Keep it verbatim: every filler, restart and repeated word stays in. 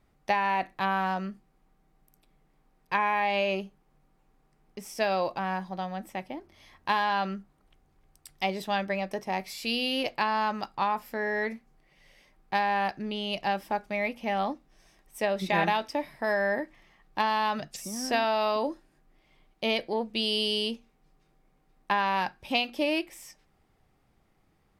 that um, I, so uh, hold on one second. Um, I just want to bring up the text. She um, offered uh, me a fuck, marry, kill. So okay. Shout out to her. Um, so it will be uh, pancakes,